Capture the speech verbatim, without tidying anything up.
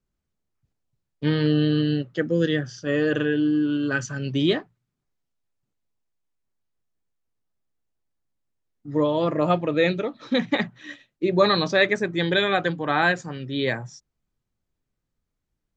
Mm, ¿qué podría ser la sandía? Bro, roja por dentro. Y bueno, no sé de que septiembre era la temporada de sandías.